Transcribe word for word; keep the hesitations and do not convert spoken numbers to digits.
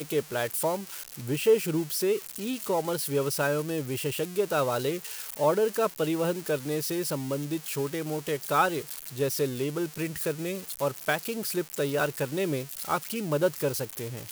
के प्लेटफ़ॉर्म विशेष रूप से ई कॉमर्स व्यवसायों में विशेषज्ञता वाले ऑर्डर का परिवहन करने से संबंधित छोटे मोटे कार्य जैसे लेबल प्रिंट करने और पैकिंग स्लिप तैयार करने में आपकी मदद कर सकते हैं।